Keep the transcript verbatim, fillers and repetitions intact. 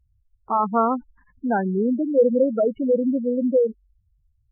ஆஹா, நான் மீண்டும் ஒருமுறை பைக்கில் இருந்து விழுந்தேன்.